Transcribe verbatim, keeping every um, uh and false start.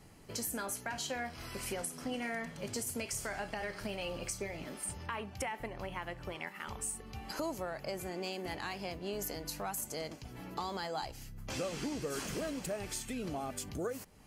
It just smells fresher, it feels cleaner, it just makes for a better cleaning experience. I definitely have a cleaner house. Hoover is a name that I have used and trusted all my life. The Hoover Twin Tank Steam Mops break